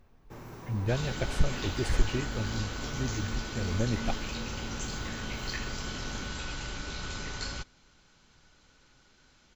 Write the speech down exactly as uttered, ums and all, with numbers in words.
Une dernière personne est décédée dans une foulée de nuit dans le même état.